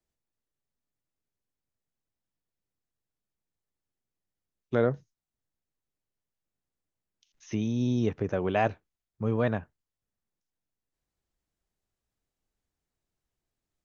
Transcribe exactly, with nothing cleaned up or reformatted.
Claro. Sí, espectacular. Muy buena.